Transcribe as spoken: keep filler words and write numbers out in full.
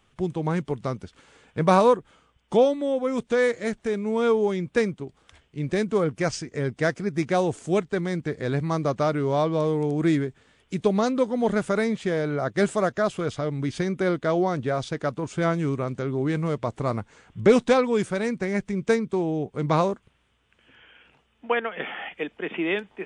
puntos más importantes. Embajador, ¿cómo ve usted este nuevo intento? Intento el que, ha, el que ha criticado fuertemente el exmandatario Álvaro Uribe, y tomando como referencia el, aquel fracaso de San Vicente del Caguán ya hace catorce años durante el gobierno de Pastrana. ¿Ve usted algo diferente en este intento, embajador? Bueno, el presidente